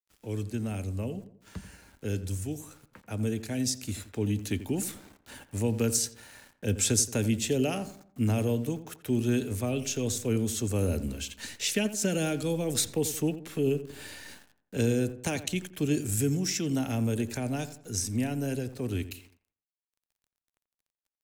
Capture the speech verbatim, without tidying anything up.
ordynarną dwóch amerykańskich polityków wobec przedstawiciela narodu, który walczy o swoją suwerenność. Świat zareagował w sposób taki, który wymusił na Amerykanach zmianę retoryki.